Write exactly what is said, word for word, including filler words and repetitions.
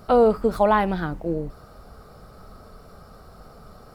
เออคือเขาไลน์มาหากู